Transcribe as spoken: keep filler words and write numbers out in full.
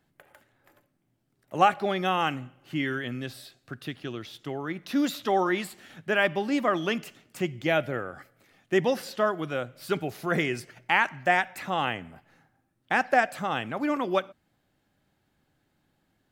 A lot going on here in this particular story. Two stories that I believe are linked together. They both start with a simple phrase, at that time. At that time. Now, we don't know what